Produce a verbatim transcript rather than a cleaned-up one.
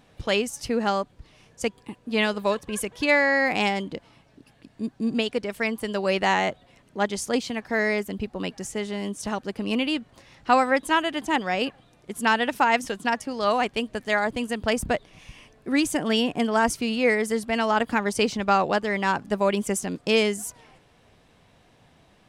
place to help, sec- you know, the votes be secure and m- make a difference in the way that legislation occurs and people make decisions to help the community. However, it's not at a ten, right? It's not at a five, so it's not too low. I think that there are things in place, but recently, in the last few years, there's been a lot of conversation about whether or not the voting system is